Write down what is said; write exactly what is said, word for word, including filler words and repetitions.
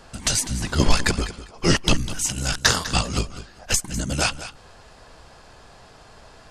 تسنن كواكب التم نسلك مغلوب أسنن ملا